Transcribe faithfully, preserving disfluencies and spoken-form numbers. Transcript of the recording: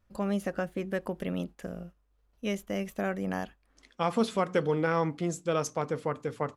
convinsă că feedback-ul primit este extraordinar. A fost foarte bun, ne-a împins de la spate foarte, foarte